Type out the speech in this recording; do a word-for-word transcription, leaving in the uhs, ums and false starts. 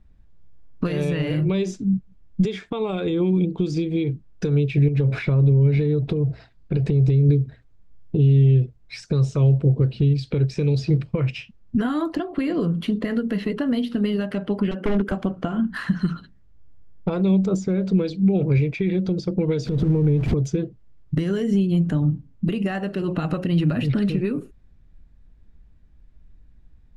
Pois É, é. mas deixa eu falar, eu inclusive também tive um dia puxado hoje, aí eu tô pretendendo ir descansar um pouco aqui, espero que você não se importe. Não, tranquilo, te entendo perfeitamente também. Daqui a pouco já tô indo capotar. Ah, não, tá certo, mas bom, a gente retoma essa conversa em outro momento, pode ser? Belezinha, então. Obrigada pelo papo, aprendi bastante, Fechou. viu?